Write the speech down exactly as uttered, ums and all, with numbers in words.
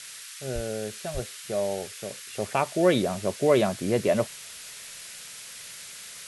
呃，像个小小小砂锅一样，小锅一样，底下点着